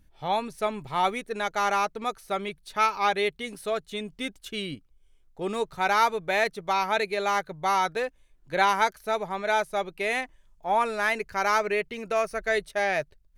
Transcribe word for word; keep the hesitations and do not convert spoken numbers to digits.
हम सम्भावित नकारात्मक समीक्षा आ रेटिंगसँ चिन्तित छी। कोनो खराब बैच बाहर गेलाक बाद ग्राहकसभ हमरा सभकेँ ऑनलाइन खराब रेटिंग दऽ सकैत छथि।